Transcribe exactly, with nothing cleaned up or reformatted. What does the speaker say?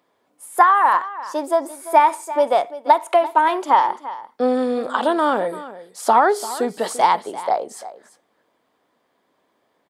Sarah, she's obsessed with it. Let's go find her. Mm, I don't know. Sarah's super sad these days.